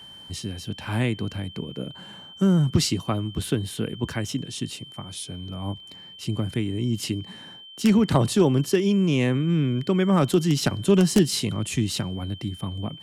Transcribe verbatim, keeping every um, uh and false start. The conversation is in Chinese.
实在是太多太多的嗯不喜欢、不顺遂、不开心的事情发生了哦。新冠肺炎的疫情几乎导致我们这一年嗯都没办法做自己想做的事情，去想玩的地方玩。